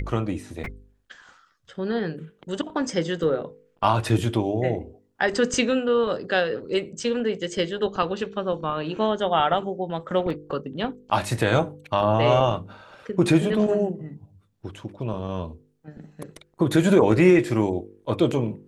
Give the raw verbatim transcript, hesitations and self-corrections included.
그런 데 있으세요? 저는 무조건 제주도요. 아, 네. 제주도. 아니, 저 지금도, 그러니까, 예- 지금도 이제 제주도 가고 싶어서 막 이거저거 알아보고 막 그러고 있거든요. 아, 진짜요? 네. 아, 그 근, 근데 거, 제주도, 음, 뭐 좋구나. 음, 음. 그럼 제주도에 어디에 주로, 어떤 좀